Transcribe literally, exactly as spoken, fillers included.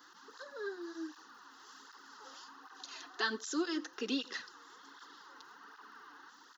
Танцует крик.